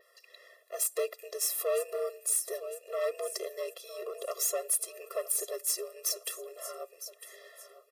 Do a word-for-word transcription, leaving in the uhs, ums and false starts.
Aspekten des Vollmonds, der Neumondenergie und auch sonstigen Konstellationen zu tun haben.